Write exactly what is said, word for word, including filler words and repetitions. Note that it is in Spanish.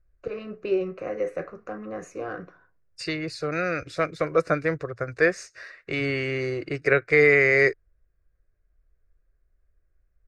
que impiden que haya esta contaminación. Sí, son, son, son bastante importantes y, y creo que